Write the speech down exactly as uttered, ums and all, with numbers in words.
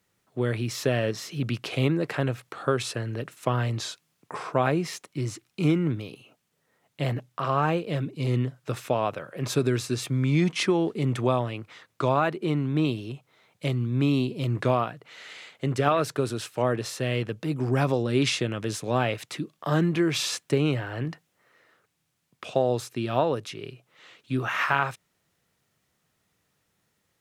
where he says, he became the kind of person that finds Christ is in me and I am in the Father. And so there's this mutual indwelling, God in me and me in God. And Dallas goes as far to say the big revelation of his life, to understand Paul's theology, you have